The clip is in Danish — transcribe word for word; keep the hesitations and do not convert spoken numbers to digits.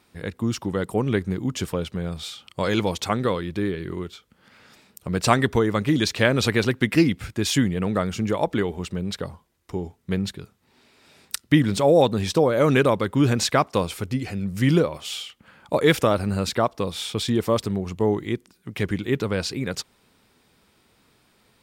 at Gud skulle være grundlæggende utilfreds med os, og alle vores tanker og idéer i øvrigt. Og med tanke på evangeliets kerne, så kan jeg slet ikke begribe det syn, jeg nogle gange synes, jeg oplever hos mennesker på mennesket. Bibelens overordnede historie er jo netop, at Gud han skabte os, fordi han ville os. Og efter at han havde skabt os, så siger første Mosebog et, kapitel et og vers enogtredive,